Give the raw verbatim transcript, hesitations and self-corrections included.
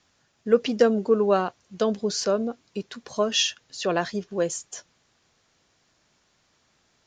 L'oppidum gaulois d'Ambrosum est tout proche sur la rive ouest.